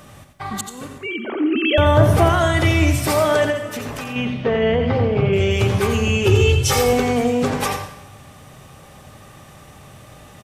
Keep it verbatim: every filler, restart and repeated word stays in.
सारी स्वार्थ की सहेली छे।